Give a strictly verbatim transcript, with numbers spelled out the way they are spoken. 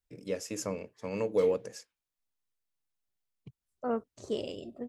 y así son, son unos huevotes. Ok, entonces